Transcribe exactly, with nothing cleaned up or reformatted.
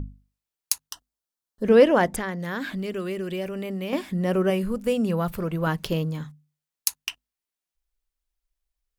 Rũĩ rwa Tana nĩ rũĩ rũrĩa rũnene na rũraihu thĩinĩ wa bũrũri wa Kenya.